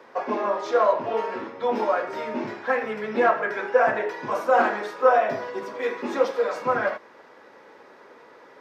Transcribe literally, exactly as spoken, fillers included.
А помолчал, помню, думал один. Они меня пропитали, поставили в стае. И теперь все, что я знаю,